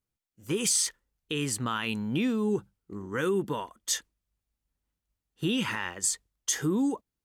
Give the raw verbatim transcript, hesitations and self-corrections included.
This is my new robot. He has two